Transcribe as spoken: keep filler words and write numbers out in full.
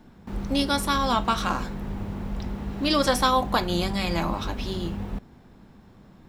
นี่ก็เศร้าแล้วปะคะไม่รู้จะเศร้ากว่านี้ยังไงแล้วอะค่ะพี่